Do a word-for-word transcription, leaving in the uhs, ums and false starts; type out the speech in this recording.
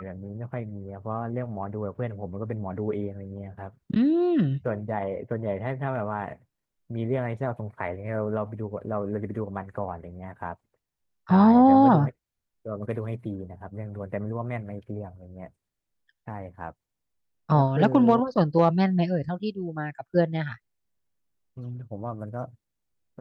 แบบนี้ไม่ค่อยมีเพราะเรื่องหมอดูกับเพื่อนผมมันก็เป็นหมอดูเองอะไรเงี้ยครับอืมส่วนใหญ่ส่วนใหญ่ถ้าถ้าแบบว่ามีเรื่องอะไรที่เราสงสัยเนี่ยเราเราไปดูเราเราจะไปดูกับมันก่อนอะไรเงี้ยครับอ๋ใช่แต่มันก็ดูอให้ตัวมันก็ดูให้ฟรีนะครับเรื่องดวงแต่ไม่รู้ว่าแม่นไหมอีกเรื่องอะไรเงี้ยใช่ครับอ๋อก็คือแล้วคุณโบ๊ทว่าส่วนตัวแม่นไหมเอ่ยเท่าที่ดูมากับเพื่อนเนี่ยค่ะอืมผมว่ามันก็